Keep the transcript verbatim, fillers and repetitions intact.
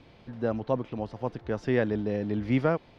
مطابق للمواصفات القياسيه للفيفا.